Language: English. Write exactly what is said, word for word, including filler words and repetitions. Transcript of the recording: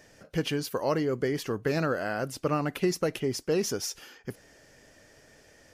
pitches for audio-based or banner ads, but on a case-by-case basis. If